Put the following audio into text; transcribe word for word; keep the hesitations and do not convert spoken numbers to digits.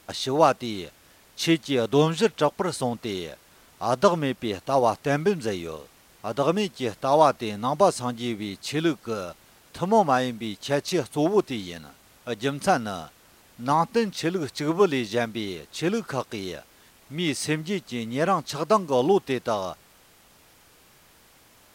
Shivati, Chichi, Domji Chapper Sonte, Adagme Pi Tawa Tambimzayo, Adagmiki Tawati, Namba Sanjivi, Chiluk, Tomomaimbi, Chachi Sowutian, a Jimsana, Nantan Chiluk Chibuli Jambi, Chilukaki, Mi Simji, Nyeran Chadanga Luteta.